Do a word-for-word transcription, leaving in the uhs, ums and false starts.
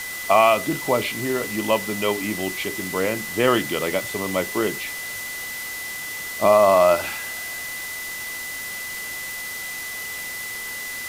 Uh, good question here. You love the No Evil chicken brand. Very good. I got some in my fridge. Uh,